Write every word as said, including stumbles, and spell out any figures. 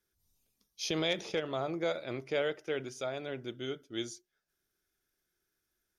She made her manga and character designer debut with